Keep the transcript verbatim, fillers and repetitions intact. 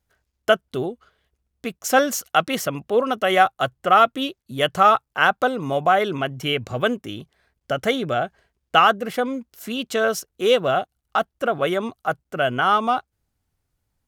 तत्तु पिक्सल्स् अपि सम्पूर्णतया अत्रापि यथा आपल् मोबैल् मध्ये भवन्ति तथैव तादृशं फीचर्स् एव अत्र वयम् अत्र नाम